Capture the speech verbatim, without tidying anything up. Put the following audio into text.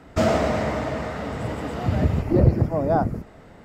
Yeah, this is phone, yeah.